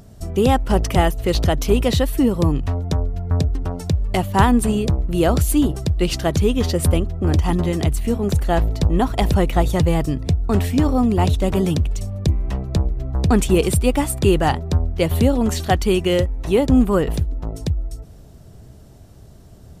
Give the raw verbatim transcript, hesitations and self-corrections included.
der Podcast für strategische Führung. Erfahren Sie, wie auch Sie durch strategisches Denken und Handeln als Führungskraft noch erfolgreicher werden und Führung leichter gelingt. Und hier ist Ihr Gastgeber, der Führungsstratege Jürgen Wulff.